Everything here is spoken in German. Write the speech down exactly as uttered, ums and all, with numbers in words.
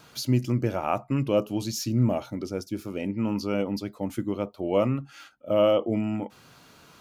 Hilfsmitteln beraten, dort wo sie Sinn machen. Das heißt, wir verwenden unsere, unsere Konfiguratoren, äh, um